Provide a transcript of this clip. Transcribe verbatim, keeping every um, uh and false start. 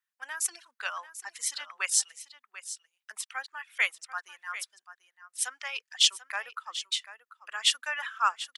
When I was a little girl, I, I visited Wesley, and surprised my friends by the announcement, someday I shall go to college, but I shall go to Harvard.